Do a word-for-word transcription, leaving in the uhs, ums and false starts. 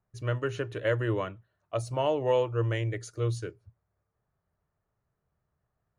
its membership to everyone, A Small World remained exclusive.